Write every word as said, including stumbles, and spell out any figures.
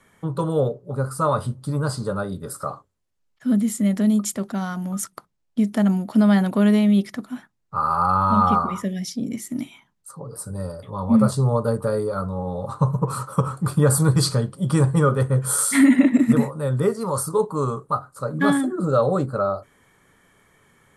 本当もうお客さんはひっきりなしじゃないですか。そうですね。土日とか、もうそこ、言ったらもうこの前のゴールデンウィークとか、もう結構ああ、忙しいですね。そうですね。まあうん。私も大体、あの、休みの日しか行けないので、でもね、レジもすごく、まあ、そうか今セルあフが多いから、